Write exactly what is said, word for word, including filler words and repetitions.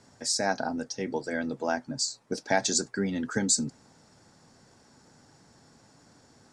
I sat on the table there in the blackness, with patches of green and crimson